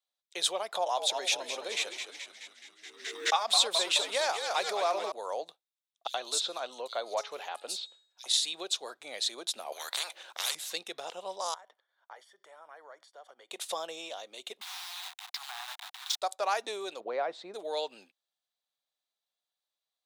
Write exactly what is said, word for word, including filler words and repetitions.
is what I call observational motivation. Observation, yeah. I go out in the world, I listen, I look, I watch what happens, I see what's working, I see what's not working, I think about it a lot, I sit down, I write stuff, I make it funny, I make it stuff that I do and the way I see the world, and